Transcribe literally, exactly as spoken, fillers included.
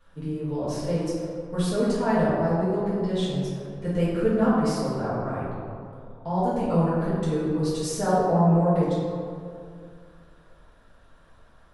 Medieval estates were so tied up by legal conditions that they could not be sold outright. All that the owner could do was to sell or mortgage